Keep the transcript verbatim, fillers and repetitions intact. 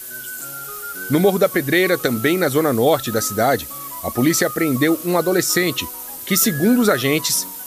No Morro da Pedreira, também na zona norte da cidade, a polícia apreendeu um adolescente que, segundo os agentes,